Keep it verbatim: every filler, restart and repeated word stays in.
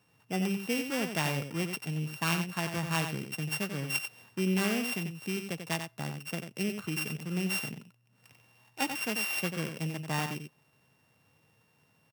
Yet we favor a diet rich in refined carbohydrates and sugars. We nourish and feed the gut bugs that increase inflammation. Excess sugar in the body